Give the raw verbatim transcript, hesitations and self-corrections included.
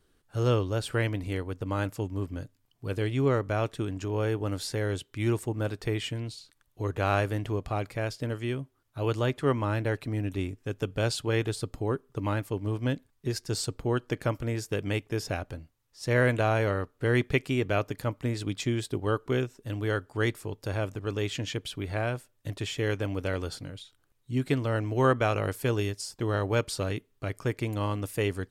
Hello, Les Raymond here with the Mindful Movement. Whether you are about to enjoy one of Sarah's beautiful meditations or dive into a podcast interview, I would like to remind our community that the best way to support the Mindful Movement is to support the companies that make this happen. Sarah and I are very picky about the companies we choose to work with, and we are grateful to have the relationships we have and to share them with our listeners. You can learn more about our affiliates through our website by clicking on the favorites